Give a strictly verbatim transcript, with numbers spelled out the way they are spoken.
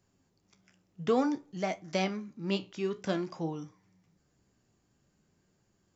don't let them make you turn cold